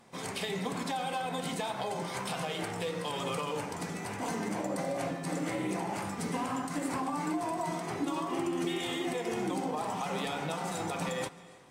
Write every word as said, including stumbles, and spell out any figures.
剣木じゃらの膝を叩いて踊ろう。のんびり寝るのは春や夏だけ。